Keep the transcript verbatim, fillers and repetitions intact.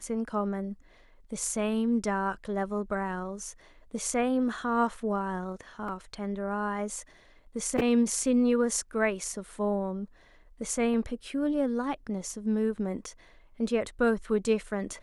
facts in common, the same dark level brows, the same half-wild, half-tender eyes, the same sinuous grace of form, the same peculiar lightness of movement, and yet both were different,